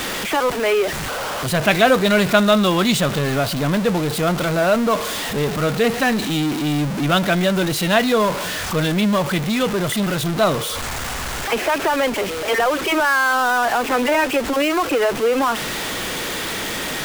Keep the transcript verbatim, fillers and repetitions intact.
Hacer las medidas. O sea, está claro que no le están dando bolilla a ustedes, básicamente, porque se van trasladando, eh, protestan y, y, y van cambiando el escenario con el mismo objetivo, pero sin resultados. Exactamente. En la última asamblea que tuvimos, que la tuvimos